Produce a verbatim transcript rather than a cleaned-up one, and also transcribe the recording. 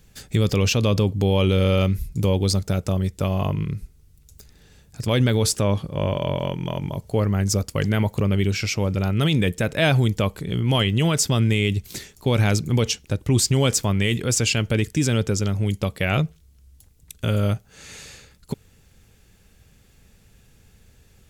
hivatalos adatokból ö, dolgoznak, tehát amit a hát vagy megoszta a, a, a kormányzat, vagy nem a koronavírusos oldalán. Na mindegy, tehát elhunytak mai nyolcvannégy, kórház, bocs, tehát plusz nyolcvannégy, összesen pedig tizenötezren hunytak el. Ö,